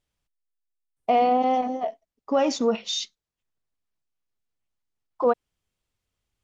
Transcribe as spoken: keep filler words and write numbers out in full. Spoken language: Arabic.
آه كويس وحش.